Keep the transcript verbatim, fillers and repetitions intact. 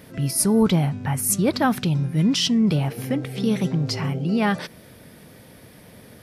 Episode basiert auf den Wünschen der fünfjährigen Thalia